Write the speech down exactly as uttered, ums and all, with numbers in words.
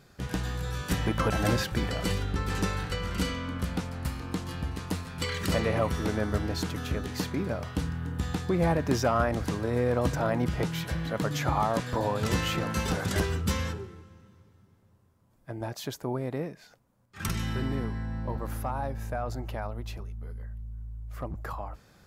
We put him in a Speedo. And to help you remember Mister Chili Speedo, we had a design with little tiny pictures of our char-broiled chili burger. And that's just the way it is. The new, over five thousand calorie chili burger from Carve.